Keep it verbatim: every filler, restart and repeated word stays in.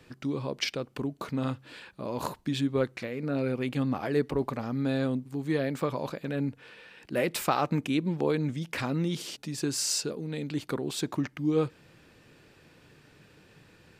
Kulturhauptstadt Bruckner, auch bis über kleinere regionale Programme und wo wir einfach auch einen Leitfaden geben wollen, wie kann ich dieses unendlich große Kultur